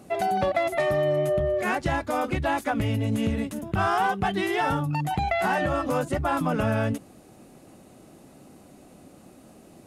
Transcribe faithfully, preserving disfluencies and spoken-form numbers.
Kacha ko kita kamini nyiri oh padio alongo sepa molony